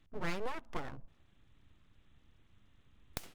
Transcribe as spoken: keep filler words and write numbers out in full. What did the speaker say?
Why not though?